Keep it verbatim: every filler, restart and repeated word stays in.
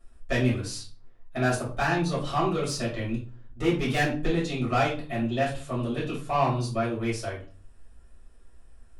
penniless, and as the pangs of hunger set in, they began pillaging right and left from the little farms by the wayside.